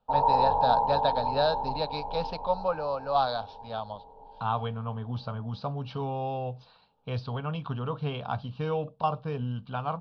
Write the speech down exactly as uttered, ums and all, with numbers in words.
de alta, de alta calidad, te diría que, que ese combo lo, lo hagas, digamos. Ah, bueno, no, me gusta, me gusta mucho esto. Bueno, Nico, yo creo que aquí quedó parte del plan